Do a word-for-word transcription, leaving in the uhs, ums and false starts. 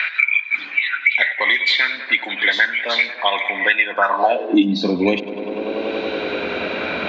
Actualitzen i complementen el conveni de Berlín i introdueixen